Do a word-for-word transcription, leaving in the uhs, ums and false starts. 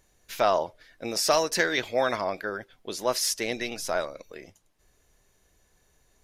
fell, and the solitary horn honker was left standing silently.